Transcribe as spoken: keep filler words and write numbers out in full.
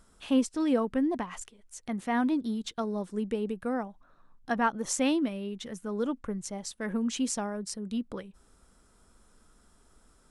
hastily opened the baskets and found in each a lovely baby girl, about the same age as the little princess for whom she sorrowed so deeply.